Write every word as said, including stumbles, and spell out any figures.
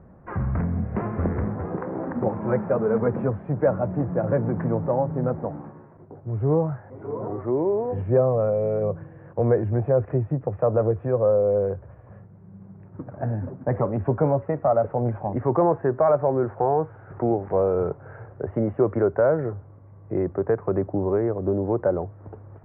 Bon, c'est vrai que faire de la voiture super rapide, c'est un rêve depuis longtemps, c'est maintenant. Bonjour. Bonjour. Je viens, euh, on je me suis inscrit ici pour faire de la voiture. Euh... Euh, D'accord, mais il faut commencer par la Formule France. Il faut commencer par la Formule France pour euh, s'initier au pilotage et peut-être découvrir de nouveaux talents.